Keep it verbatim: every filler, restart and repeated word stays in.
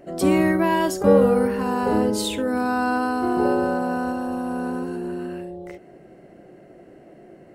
Dear as gore had struck.